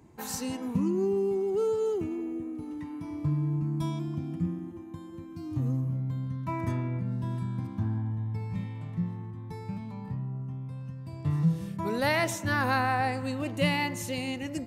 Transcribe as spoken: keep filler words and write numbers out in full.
I've seen woo, well, last night we were dancing in the